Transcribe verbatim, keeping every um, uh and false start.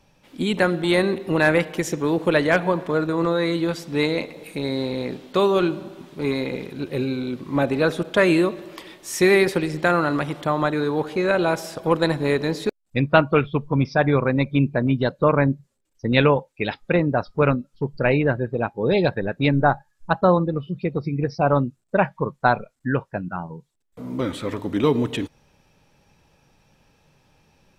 Y también, una vez que se produjo el hallazgo en poder de uno de ellos de eh, todo el, eh, el material sustraído, se solicitaron al magistrado Mario de Bojeda las órdenes de detención. En tanto, el subcomisario René Quintanilla Torrent señaló que las prendas fueron sustraídas desde las bodegas de la tienda hasta donde los sujetos ingresaron tras cortar los candados. Bueno, se recopiló mucha información.